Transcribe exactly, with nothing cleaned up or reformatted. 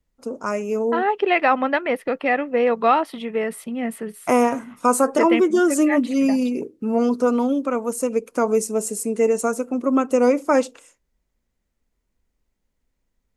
Aí eu Ah, que legal, manda mesmo, que eu quero ver. Eu gosto de ver assim essas. é, faço até Você um tem muita videozinho criatividade. de montando um para você ver que talvez se você se interessar, você compra o material e faz.